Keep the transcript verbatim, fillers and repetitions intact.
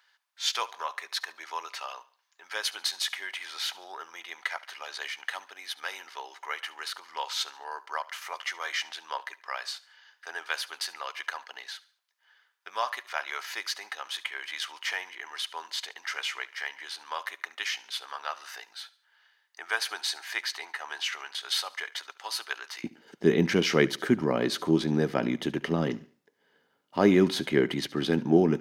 Stock markets can be volatile. Investments in securities of small and medium capitalization companies may involve greater risk of loss and more abrupt fluctuations in market price than investments in larger companies. The market value of fixed income securities will change in response to interest rate changes and market conditions, among other things. Investments in fixed income instruments are subject to the possibility that interest rates could rise, causing their value to decline. High-yield securities present more